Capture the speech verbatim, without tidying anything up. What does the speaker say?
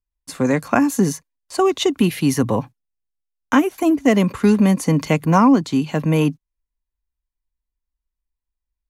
for their classes, so it should be feasible. I think that improvements in technology have made